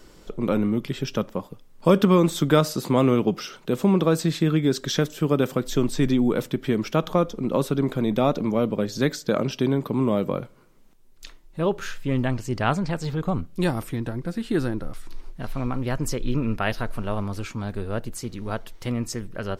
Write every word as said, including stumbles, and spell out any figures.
und eine mögliche Stadtwache. Heute bei uns zu Gast ist Manuel Rupsch. Der fünfunddreißigjährige ist Geschäftsführer der Fraktion C D U F D P im Stadtrat und außerdem Kandidat im Wahlbereich sechs der anstehenden Kommunalwahl. Herr Rupsch, vielen Dank, dass Sie da sind. Herzlich willkommen. Ja, vielen Dank, dass ich hier sein darf. Ja, fangen wir mal an. Wir hatten es ja eben im Beitrag von Laura Mose schon mal gehört. Die C D U hat tendenziell, also hat